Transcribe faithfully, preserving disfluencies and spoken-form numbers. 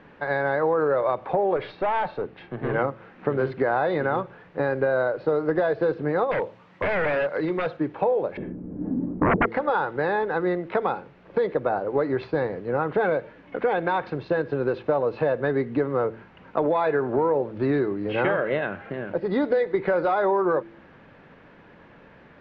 and I order a, a Polish sausage, mm-hmm. you know, from this guy, you know, and uh, so the guy says to me, oh, oh uh, you must be Polish. Come on, man. I mean, come on. Think about it, what you're saying. You know, I'm trying to, I'm trying to knock some sense into this fellow's head, maybe give him a, a wider world view, you know? Sure, yeah, yeah. I said, you think because I order a